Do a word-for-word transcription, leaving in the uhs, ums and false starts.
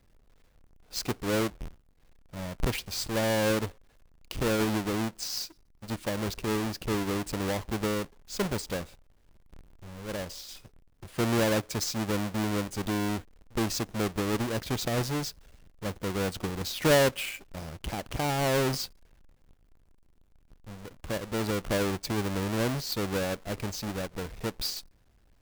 skip rope, uh, push the sled, carry weights, do farmer's carries, carry weights and walk with it. Simple stuff. Uh, what else? For me, I like to see them being able to do basic mobility exercises, like the world's greatest stretch, uh, cat-cows. Those are probably two of the main ones, so that I can see that their hips